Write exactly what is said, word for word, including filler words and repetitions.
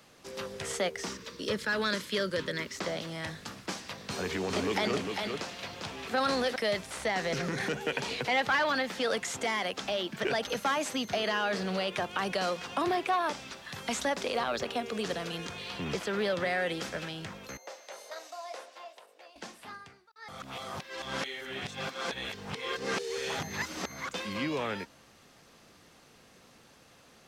Six. If I want to feel good the next day, yeah. And if you want to look and, good, and, look and, good? If I want to look good, seven. And if I want to feel ecstatic, eight. But, like, if I sleep eight hours and wake up, I go, oh, my God, I slept eight hours. I can't believe it. I mean, hmm. it's a real rarity for me. You are an